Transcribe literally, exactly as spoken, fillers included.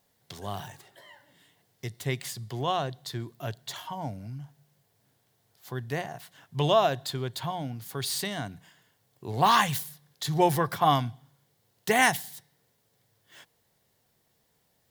blood. It takes blood to atone for death, blood to atone for sin, life to overcome death.